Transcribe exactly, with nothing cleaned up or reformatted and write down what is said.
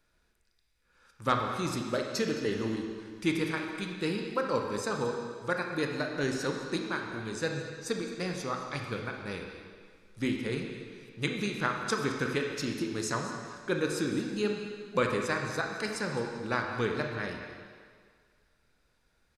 Và một khi dịch bệnh chưa được đẩy lùi thì thiệt hại kinh tế, bất ổn về xã hội và đặc biệt là đời sống tính mạng của người dân sẽ bị đe dọa, ảnh hưởng nặng nề. Vì thế, những vi phạm trong việc thực hiện chỉ thị mười sáu cần được xử lý nghiêm bởi thời gian giãn cách xã hội là mười lăm ngày.